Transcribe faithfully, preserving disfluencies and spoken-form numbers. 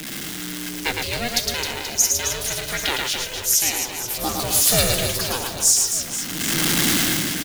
Unit man is known for the production and sale of local food and clothes.